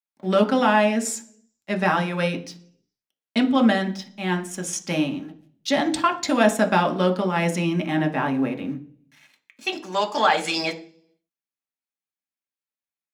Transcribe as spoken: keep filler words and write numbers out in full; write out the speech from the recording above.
localize, evaluate, implement, and sustain. Jen, talk to us about localizing and evaluating. I think localizing is